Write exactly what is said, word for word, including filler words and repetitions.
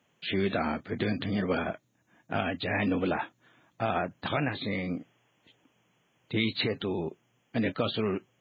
学的不断听的话啊，讲努不啦啊，他那些的一切都，俺告诉